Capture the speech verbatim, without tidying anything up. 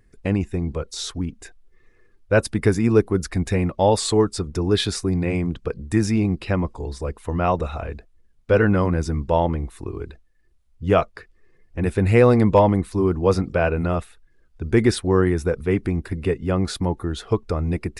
anything but sweet. That's because e-liquids contain all sorts of deliciously named but dizzying chemicals like formaldehyde, better known as embalming fluid. Yuck. And if inhaling embalming fluid wasn't bad enough, the biggest worry is that vaping could get young smokers hooked on nicotine.